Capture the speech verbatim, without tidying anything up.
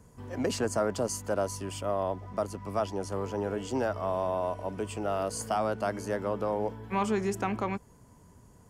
Myślę cały czas teraz już o bardzo poważnie o założeniu rodziny, o, o byciu na stałe tak z Jagodą. Może gdzieś tam komuś